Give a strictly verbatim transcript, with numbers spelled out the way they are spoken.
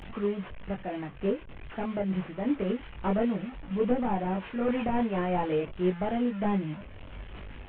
Cruise ಪ್ರಕರಣಕ್ಕೆ ಸಂಬಂಧಿಸಿದಂತೆ ಅವನು ಬುಧವಾರ ಫ್ಲೋರಿಡಾ ನ್ಯಾಯಾಲಯಕ್ಕೆ ಬರಲಿದ್ದಾನೆ.